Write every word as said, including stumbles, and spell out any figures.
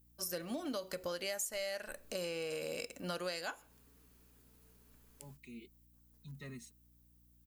del mundo, que podría ser eh, Noruega. Ok, interesante.